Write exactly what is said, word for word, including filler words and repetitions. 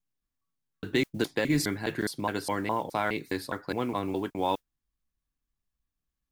The big, the biggest room had room modest or now fire eight face or play one on wood wall.